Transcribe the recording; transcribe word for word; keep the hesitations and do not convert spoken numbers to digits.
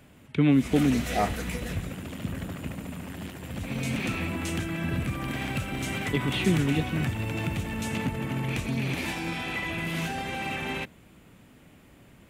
Plus mon micro, mais... Ah. Il faut suivre le gars.